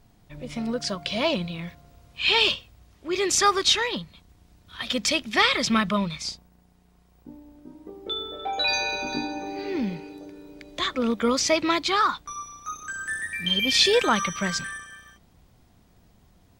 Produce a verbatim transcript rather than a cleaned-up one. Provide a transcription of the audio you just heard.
Everything looks okay in here. Hey, we didn't sell the train. I could take that as my bonus. Hmm, that little girl saved my job. Maybe she'd like a present.